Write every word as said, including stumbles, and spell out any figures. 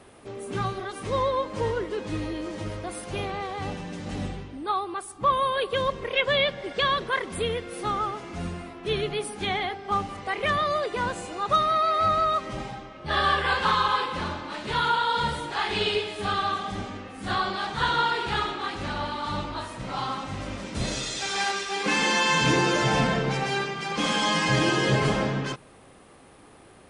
Знал разлуку, любил в тоске, но Москвою привык я гордиться, и везде повторял я слова. Дорогая моя столица, золотая моя Москва.